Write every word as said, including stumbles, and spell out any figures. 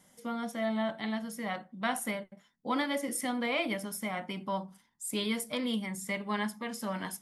van a hacer en la, en la sociedad va a ser una decisión de ellas, o sea, tipo, si ellos eligen ser buenas personas,